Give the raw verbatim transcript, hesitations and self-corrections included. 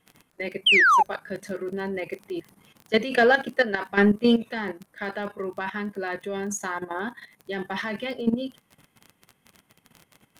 negatif sebab keturunan negatif. Jadi kalau kita nak bandingkan kadar perubahan kelajuan sama, yang bahagian ini